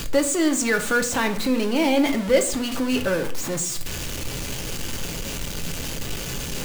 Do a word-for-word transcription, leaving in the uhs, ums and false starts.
this is your first time tuning in, this week we, oops, this